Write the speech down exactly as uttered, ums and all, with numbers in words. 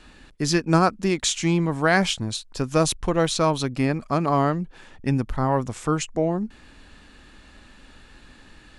Is it not the extreme of rashness to thus put ourselves again unarmed in the power of the firstborn?